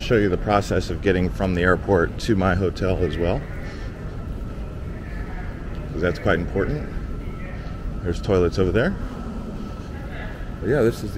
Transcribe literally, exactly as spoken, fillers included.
Show you the process of getting from the airport to my hotel as well, because that's quite important. There's toilets over there. But yeah, this is the